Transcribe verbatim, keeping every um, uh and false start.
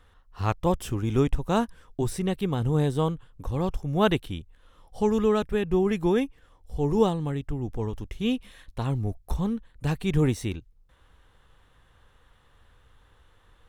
হাতত ছুৰী লৈ থকা অচিনাকি মানুহ এজন ঘৰত সোমোৱা দেখি সৰু ল'ৰাটোৱে দৌৰি গৈ সৰু আলমাৰীটোৰ ওপৰত উঠি তাৰ মুখখন ঢাকি ধৰিছিল।